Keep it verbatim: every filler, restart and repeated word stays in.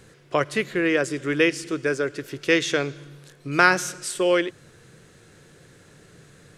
particularly as it relates to desertification, mass soil